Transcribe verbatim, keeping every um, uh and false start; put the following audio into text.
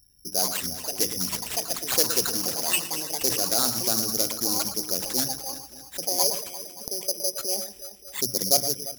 Posiada, witamy w Radku na podcaście. Super, serdecznie. Super, bardzo